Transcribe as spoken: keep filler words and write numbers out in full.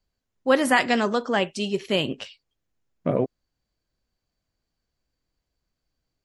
What is that going to look like, do you think? Oh.